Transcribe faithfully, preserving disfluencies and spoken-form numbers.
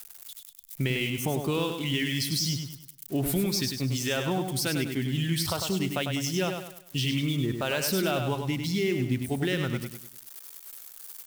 Mais une fois encore, il y a eu des soucis. Au fond, c'est ce qu'on disait avant, tout ça n'est que l'illustration des failles des I A. Gemini n'est pas la seule à avoir des biais ou des problèmes avec...